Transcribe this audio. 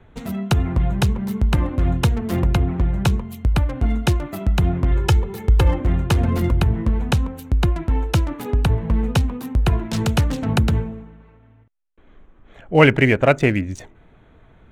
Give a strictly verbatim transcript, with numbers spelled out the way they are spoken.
Оля, привет, рад тебя видеть.